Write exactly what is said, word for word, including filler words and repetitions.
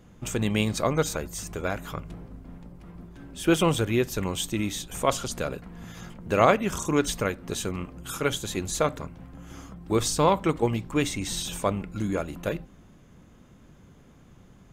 van die mens anderzijds te werk gaan. Soos ons reeds in ons studies vasgestel het, draai die groot stryd tussen Christus en Satan hoofsaaklik om die kwessies van loyaliteit,